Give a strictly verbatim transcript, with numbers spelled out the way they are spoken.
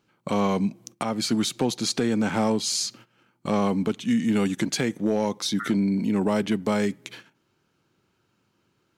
Um, obviously, we're supposed to stay in the house, um, but you you know you can take walks, you can you know ride your bike.